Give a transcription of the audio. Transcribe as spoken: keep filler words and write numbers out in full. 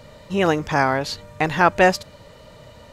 healing powers, and how best